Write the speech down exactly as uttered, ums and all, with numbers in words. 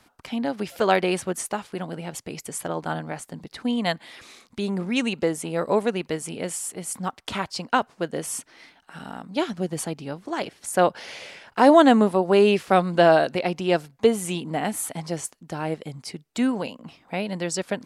kind of. We fill our days with stuff. We don't really have space to settle down and rest in between. And being really busy or overly busy is is not catching up with this, um, yeah, with this idea of life. So I want to move away from the, the idea of busyness and just dive into doing, right? And there's different